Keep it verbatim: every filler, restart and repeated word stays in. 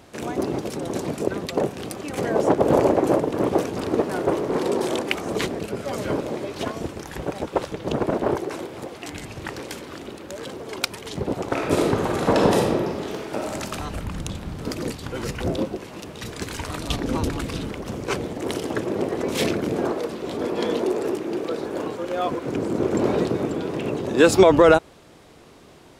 Yes, my brother.